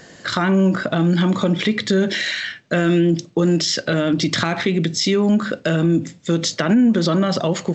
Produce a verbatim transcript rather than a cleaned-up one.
krank, ähm, haben Konflikte. Ähm, und äh, die tragfähige Beziehung ähm, wird dann besonders aufgerufen,